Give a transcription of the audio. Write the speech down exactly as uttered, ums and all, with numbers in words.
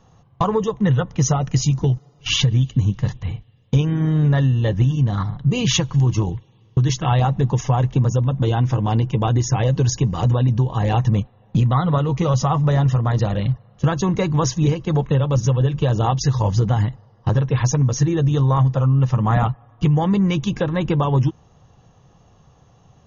और वो जो अपने रब के साथ किसी को शरीक नहीं करते। इन्नल्लज़ीना, बेशक वो जो, गुज़िश्ता आयात में कुफ्फार की मज़म्मत बयान फरमाने के बाद इस आयत और इसके बाद वाली दो आयात में ईमान वालों के औसाफ बयान फरमाए जा रहे हैं। चुनांचे उनका एक वस्फ यह है कि वो अपने रब अज़्ज़ा वजल के अजाब से खौफजदा हैं। हजरत हसन बसरी रदी अल्लाह तआला अन्हु ने फरमाया कि मोमिन नेकी करने के बावजूद